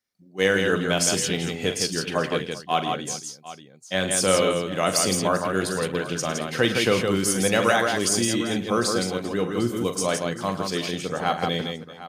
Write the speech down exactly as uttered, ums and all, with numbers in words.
where your messaging hits your target audience. And so, you know, I've seen marketers where they're designing trade show booths and they never actually see in person what the real booth looks like and the conversations that are happening